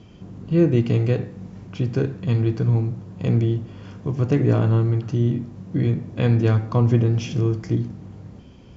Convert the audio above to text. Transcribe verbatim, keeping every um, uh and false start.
Here they can get treated and return home, and we will protect their anonymity and their confidentiality